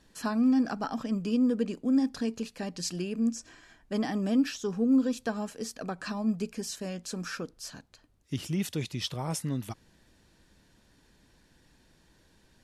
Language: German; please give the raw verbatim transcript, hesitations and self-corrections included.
Gefangenen, aber auch in denen über die Unerträglichkeit des Lebens, wenn ein Mensch so hungrig darauf ist, aber kaum dickes Fell zum Schutz hat. Ich lief durch die Straßen und war